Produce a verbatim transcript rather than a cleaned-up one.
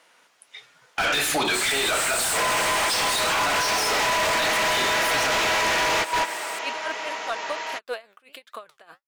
À défaut de créer la plateforme, cricket কর্তা